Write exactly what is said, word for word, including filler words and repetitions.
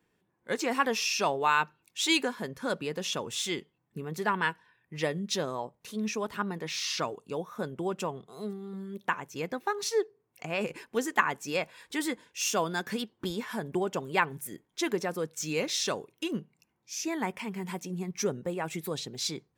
而且他的手啊是一个很特别的手势，你们知道吗？忍者哦，听说他们的手有很多种嗯打结的方式，哎，不是打结，就是手呢可以比很多种样子，这个叫做结手印。先来看看他今天准备要去做什么事。